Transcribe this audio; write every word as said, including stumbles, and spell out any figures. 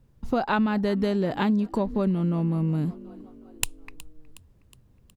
ƒe amadede le anyikɔ ƒe nɔnɔme me.